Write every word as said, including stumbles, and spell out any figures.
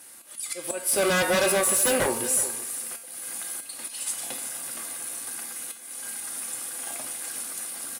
Eu vou adicionar agora as nossas cenouras.